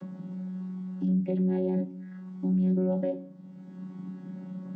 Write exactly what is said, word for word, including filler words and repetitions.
Intermayal, Umil Globe.